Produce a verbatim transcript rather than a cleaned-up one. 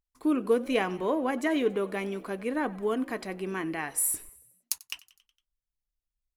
Skul godhiambo wajayudo ga nyuka gi rabuon kata gi mandas.